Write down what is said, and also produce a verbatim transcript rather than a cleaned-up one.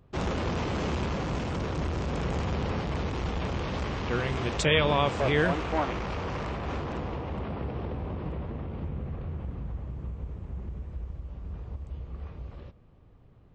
During the tail off here. one twenty.